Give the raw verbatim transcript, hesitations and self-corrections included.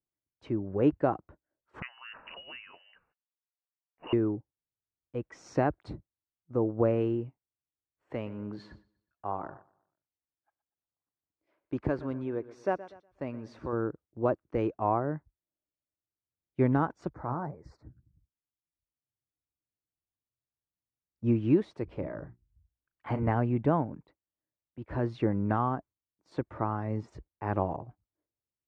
to wake up, to accept the way things are. Because when you accept things for what they are, you're not surprised. You used to care, and now you don't, because you're not surprised at all.